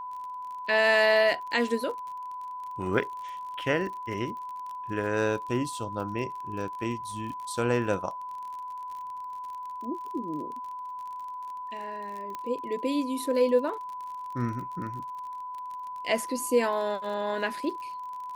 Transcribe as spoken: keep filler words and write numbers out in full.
Euh, H deux O? Oui. Quel est le pays surnommé le pays du soleil levant? Ouh. Euh, le pays, le pays du soleil levant? Mhm, mhm. Est-ce que c'est en, en Afrique?